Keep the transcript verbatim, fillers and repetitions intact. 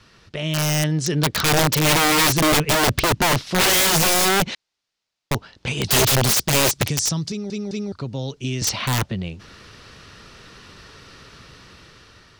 bands and the commentators and the, and the people phrasing. Oh, pay attention to space because something remarkable is happening.